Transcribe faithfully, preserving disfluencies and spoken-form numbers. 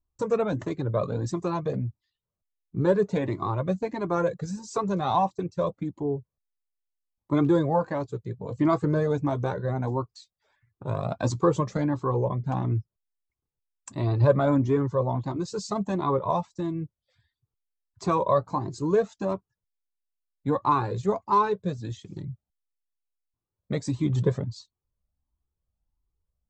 something I've been thinking about lately, something I've been meditating on. I've been thinking about it because this is something I often tell people when I'm doing workouts with people. If you're not familiar with my background, I worked uh, as a personal trainer for a long time and had my own gym for a long time. This is something I would often tell our clients: lift up your eyes. Your eye positioning makes a huge difference.